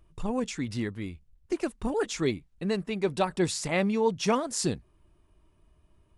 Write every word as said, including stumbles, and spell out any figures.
Poetry, dear Bee. Think of poetry, and then think of Doctor Samuel Johnson.